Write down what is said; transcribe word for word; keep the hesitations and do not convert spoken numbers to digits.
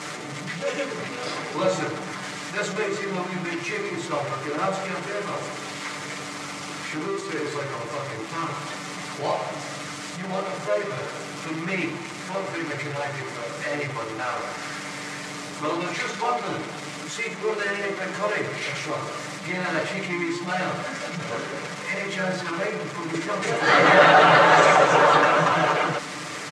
Listen, this may seem like we've been chicken stuff, but you're not scared of us. Shalu says like a fucking ton. What? You want a favor from me? One thing that can I do for anybody now? Well, there's just one thing. See through the ain't been cutting. That's right. Give her a cheeky wee smile. Any chance of rain from the company?